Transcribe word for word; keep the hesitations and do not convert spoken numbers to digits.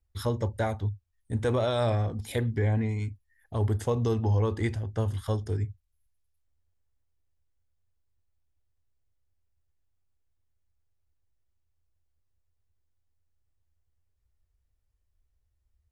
الخلطة بتاعته. انت بقى بتحب يعني او بتفضل بهارات ايه تحطها في الخلطة دي؟